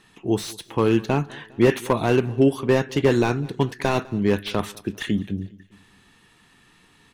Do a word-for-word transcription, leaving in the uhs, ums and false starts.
Ostpolder wird vor allem hochwertige Land- und Gartenwirtschaft betrieben.